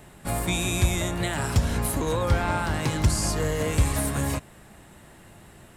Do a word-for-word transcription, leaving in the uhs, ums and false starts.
Fear now, for I am safe.